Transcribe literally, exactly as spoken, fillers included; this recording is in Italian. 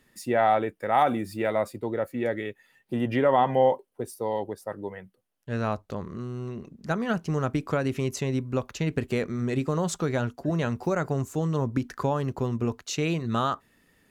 sia letterali, sia la sitografia che, che gli giravamo, questo, questo argomento. Esatto. Mm, dammi un attimo una piccola definizione di blockchain, perché mm, riconosco che alcuni ancora confondono Bitcoin con blockchain, ma